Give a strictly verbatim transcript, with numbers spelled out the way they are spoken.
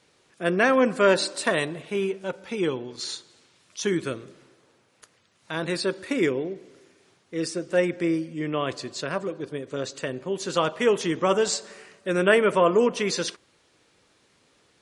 And now in verse ten, he appeals to them. And his appeal is that they be united. So have a look with me at verse ten. Paul says, I appeal to you, brothers, in the name of our Lord Jesus Christ.